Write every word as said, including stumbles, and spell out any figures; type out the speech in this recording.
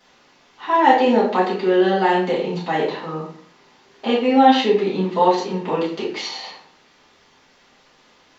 highlighting a particular line that inspired her: "Everyone should be involved in politics."